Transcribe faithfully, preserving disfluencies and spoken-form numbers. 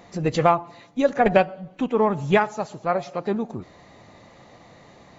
de ceva, El care dă tuturor viața, suflarea și toate lucrurile.